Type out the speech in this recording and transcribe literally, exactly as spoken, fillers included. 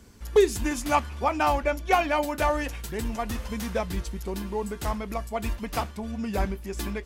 Business lock, one now them gyal ya would hurry. Then what if me did a bleach me turn brown because me black? What if me tattoo me eye me face me neck?